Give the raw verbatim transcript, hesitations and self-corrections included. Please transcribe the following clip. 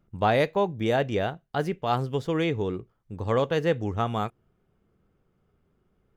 বায়েকক বিয়া দিয়া আজি পাঁচ বছৰেই হল ঘৰতে যে বুঢ়া মাক